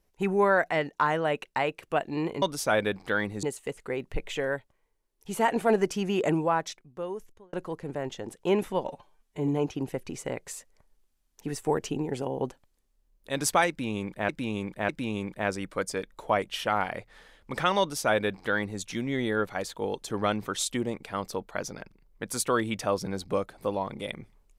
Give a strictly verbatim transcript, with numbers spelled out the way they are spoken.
He wore an I Like Ike button and decided during his, his fifth grade picture. He sat in front of the T V and watched both political conventions in full in nineteen fifty-six. He was fourteen years old. And despite being, at being, at being, as he puts it, quite shy, McConnell decided during his junior year of high school to run for student council president. It's a story he tells in his book, The Long Game.